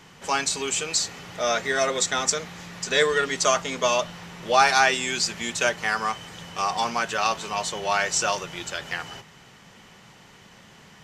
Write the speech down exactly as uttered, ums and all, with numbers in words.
Fine Solutions uh, here out of Wisconsin. Today we're going to be talking about why I use the ViewTech camera uh, on my jobs and also why I sell the ViewTech camera.